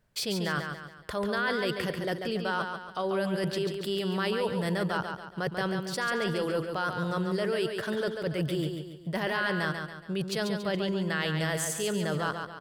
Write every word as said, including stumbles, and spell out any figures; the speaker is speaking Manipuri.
ꯁꯤꯡꯅ ꯊꯧꯅꯥ ꯂꯩꯈꯠꯂꯛꯂꯤꯕ ꯑꯧꯔꯪꯒꯖꯦꯕꯀꯤ ꯃꯥꯌꯣꯛꯅꯅꯕ ꯃꯇꯝ ꯆꯥꯅ ꯌꯧꯔꯛꯄ ꯉꯝꯂꯔꯣꯏ ꯈꯪꯂꯛꯄꯗꯒꯤ ꯗꯥꯔꯥꯅ ꯃꯤꯆꯪ ꯄꯔꯤꯡ ꯅꯥꯏꯅ ꯁꯦꯝꯅꯕ